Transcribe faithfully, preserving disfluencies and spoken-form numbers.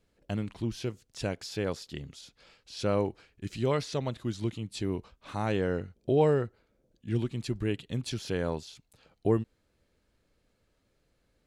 and inclusive tech sales teams. So if you're someone who is looking to hire, or you're looking to break into sales, or